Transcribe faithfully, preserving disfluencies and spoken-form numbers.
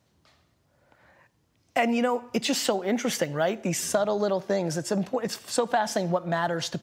And, you know, it's just so interesting, right? These subtle little things. It's important. It's so fascinating what matters to